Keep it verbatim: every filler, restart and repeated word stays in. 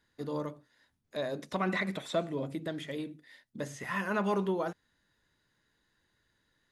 اداره. آه، طبعا دي حاجه تحسب له، اكيد ده مش عيب. بس انا برضو